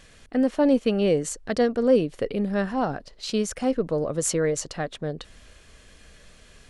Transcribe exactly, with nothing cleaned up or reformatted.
And the funny thing is, I don't believe that in her heart she is capable of a serious attachment.